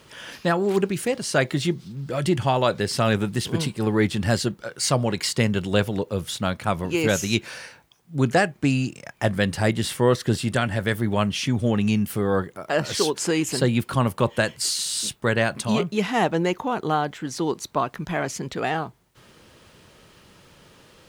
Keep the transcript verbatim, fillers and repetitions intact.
Now, would it be fair to say, because you, I did highlight there, Sally, that this particular mm. region has a somewhat extended level of snow cover yes. throughout the year. Would that be advantageous for us because you don't have everyone shoehorning in for a, a, a short season? So you've kind of got that spread out time? You, you have, and they're quite large resorts by comparison to our